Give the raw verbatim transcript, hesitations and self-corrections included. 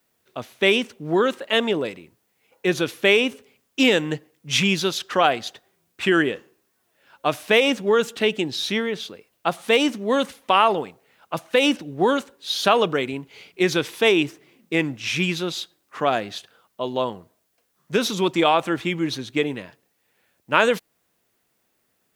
A faith worth emulating is a faith in Jesus Christ, period. A faith worth taking seriously, a faith worth following, a faith worth celebrating is a faith in Jesus Christ alone. This is what the author of Hebrews is getting at. Neither